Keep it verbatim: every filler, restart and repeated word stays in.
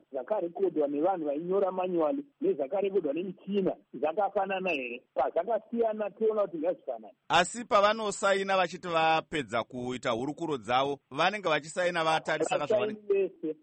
zvakarekodwa nevanhu vainyora manyuwali nezvakarekodwa nemichina zvakafanana here? Pazvakasiyana tiona kuti ngazvifanana. Asi pavanosaina vachiti vapedza kuita hurukuro dzavo vanenge vachisaina vatarisa zvavane